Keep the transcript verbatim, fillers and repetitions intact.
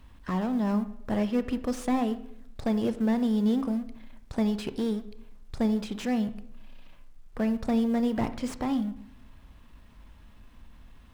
I don't know, but I hear people say plenty of money in England, plenty to eat, plenty to drink, bring plenty money back to Spain.